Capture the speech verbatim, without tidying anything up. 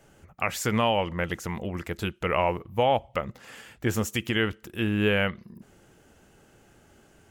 arsenal med liksom olika typer av vapen. Det som sticker ut i